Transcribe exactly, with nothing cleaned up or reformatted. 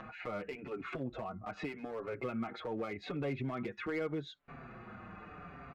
for England full time. I see it more of a Glenn Maxwell way. Some days you might get three overs.